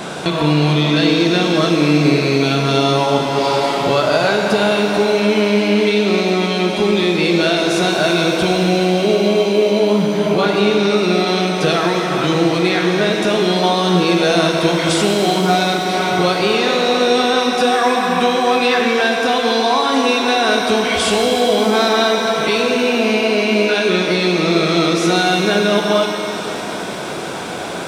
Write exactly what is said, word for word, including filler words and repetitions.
الليل والنهار وآتاكم من كل ما سألتموه وإن تعدوا نعمة الله لا تحصوها وإن تعدوا نعمة الله لا تحصوها إن الإنسان لظلوم